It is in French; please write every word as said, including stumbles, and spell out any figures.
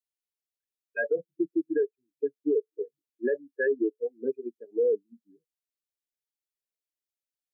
La densité de population du quartier est faible, l'habitat y étant majoritairement individuel.